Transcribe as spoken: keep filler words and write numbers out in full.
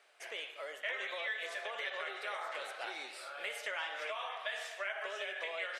Speak, or is Bully Boy is Bully Boy Dark? Please, Mister Angry. Stop misrepresenting your